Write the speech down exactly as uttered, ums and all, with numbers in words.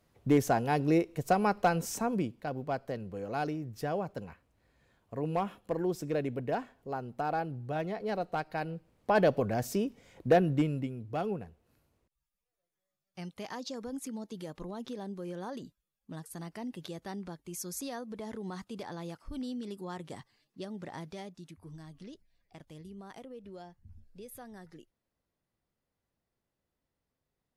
Desa Ngaglik, Kecamatan Sambi, Kabupaten Boyolali, Jawa Tengah. Rumah perlu segera dibedah lantaran banyaknya retakan pada pondasi dan dinding bangunan. M T A Cabang Simo tiga Perwakilan Boyolali melaksanakan kegiatan bakti sosial bedah rumah tidak layak huni milik warga yang berada di Dukuh Ngaglik, R T lima R W dua, Desa Ngaglik.